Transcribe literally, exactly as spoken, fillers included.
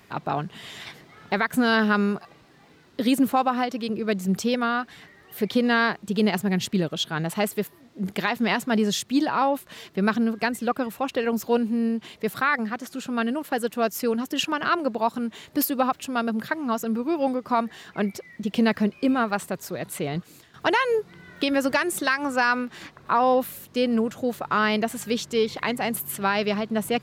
abbauen. Erwachsene haben riesen Vorbehalte gegenüber diesem Thema. Für Kinder, die gehen da erstmal ganz spielerisch ran. Das heißt, wir greifen erstmal dieses Spiel auf. Wir machen ganz lockere Vorstellungsrunden. Wir fragen, hattest du schon mal eine Notfallsituation? Hast du dir schon mal einen Arm gebrochen? Bist du überhaupt schon mal mit dem Krankenhaus in Berührung gekommen? Und die Kinder können immer was dazu erzählen. Und dann gehen wir so ganz langsam auf den Notruf ein. Das ist wichtig. eins eins zwei. Wir halten das sehr